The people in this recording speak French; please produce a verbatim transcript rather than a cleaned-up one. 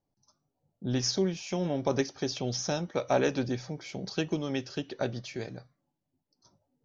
Les solutions n'ont pas d'expression simple à l'aide des fonctions trigonométriques habituelles.